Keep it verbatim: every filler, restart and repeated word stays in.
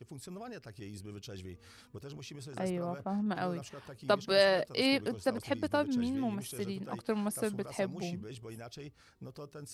funkcjonowanie takiej izby wyczeźwiej, bo też musimy sobie أيوة فاهمة قوي. طب ايه انت بتحب طب مين ممثلين اكتر ممثل بتحبه؟